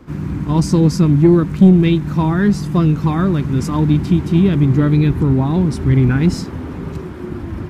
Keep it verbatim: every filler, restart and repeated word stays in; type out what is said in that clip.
Also some European-made cars, fun car like this Audi T T. I've been driving it for a while. It's pretty nice.